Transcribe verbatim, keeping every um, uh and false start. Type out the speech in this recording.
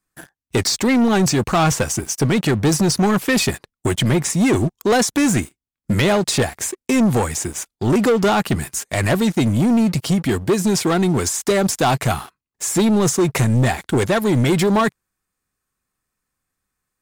It streamlines your processes to make your business more efficient, which makes you less busy. Mail checks, invoices, legal documents, and everything you need to keep your business running with Stamps dot com. Seamlessly connect with every major market.